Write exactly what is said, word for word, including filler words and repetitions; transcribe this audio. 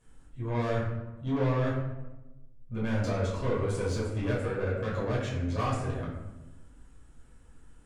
You are, you are... The man's eyes closed, as if the effort at recollection exhausted him.